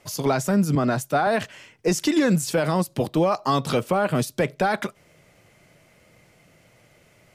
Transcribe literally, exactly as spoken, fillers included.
sur la scène du monastère. Est-ce qu'il y a une différence pour toi entre faire un spectacle